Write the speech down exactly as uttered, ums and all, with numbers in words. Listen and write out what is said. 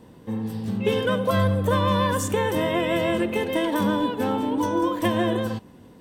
Y no encuentras querer que te haga mujer.